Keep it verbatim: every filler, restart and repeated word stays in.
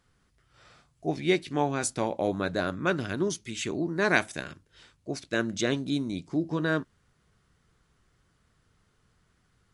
گفت یک ماه است تا آمدم، من هنوز پیش او نرفتم. گفتم جنگی نیکو کنم.